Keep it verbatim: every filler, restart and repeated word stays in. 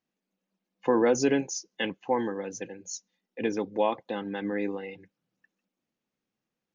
For residents and former residents, it is a walk down memory lane.